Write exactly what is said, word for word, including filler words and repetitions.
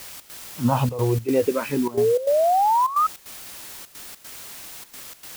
نحضر والدنيا تبقى حلوة يعني.